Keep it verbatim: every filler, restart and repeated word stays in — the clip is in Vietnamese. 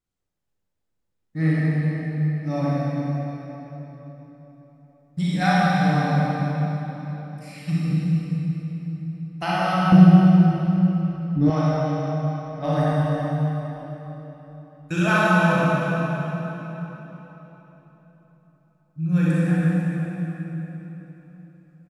Ừ, rồi. Nhị lắm rồi. Tam âm rồi. Rồi. Tứ âm rồi. Người chẳng hạn.